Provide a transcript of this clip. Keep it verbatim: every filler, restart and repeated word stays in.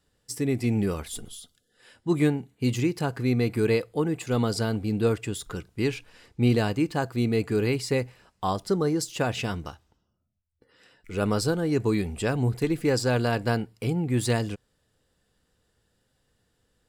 dinliyorsunuz. Bugün Hicri takvime göre on üç Ramazan bin dört yüz kırk bir, miladi takvime göre ise altı Mayıs Çarşamba. Ramazan ayı boyunca muhtelif yazarlardan en güzel